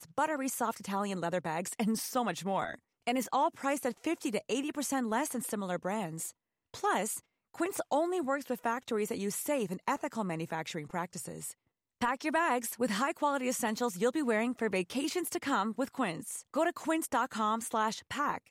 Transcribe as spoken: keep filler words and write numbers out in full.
buttery soft Italian leather bags, and so much more. And is all priced at fifty to eighty percent less than similar brands. Plus, Quince only works with factories that use safe and ethical manufacturing practices. Pack your bags with high-quality essentials you'll be wearing for vacations to come with Quince. Go to quince.com slash pack